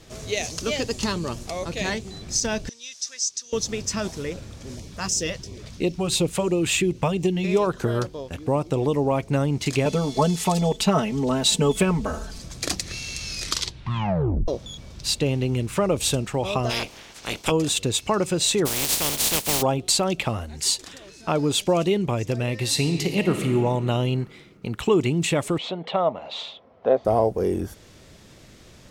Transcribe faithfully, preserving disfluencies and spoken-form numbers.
Yeah. Look yeah. at the camera. Okay. okay. Sir, can you twist towards me totally? That's it. It was a photo shoot by The New Yorker Incredible. that brought the Little Rock Nine together one final time last November. Standing in front of Central High, I posed as part of a series on civil rights icons. I was brought in by the magazine to interview all nine, including Jefferson Thomas. That's always